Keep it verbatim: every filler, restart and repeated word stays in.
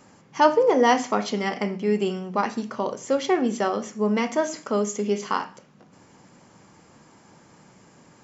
helping the less fortunate and building what he called social reserves were matters close to his heart